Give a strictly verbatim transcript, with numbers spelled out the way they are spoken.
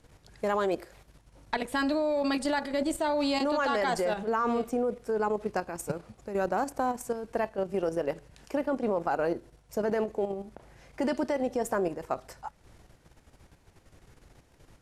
Era mai mic. Alexandru merge la grădini sau e nu tot mai acasă? Merge. L-am ținut, l-am oprit acasă perioada asta să treacă virozele. Cred că în primăvară, să vedem cum, cât de puternic e ăsta mic, de fapt.